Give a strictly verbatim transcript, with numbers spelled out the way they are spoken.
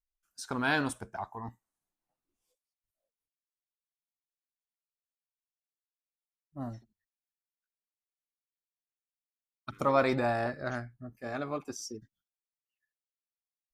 Secondo me è uno spettacolo. Ah, a trovare idee, eh, ok, alle volte sì.